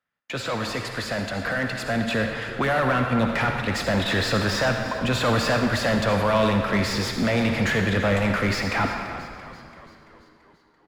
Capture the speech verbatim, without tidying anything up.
Just over six percent on current expenditure. We are ramping up capital expenditure, so the sev- just over seven percent overall increase is mainly contributed by an increase in capital.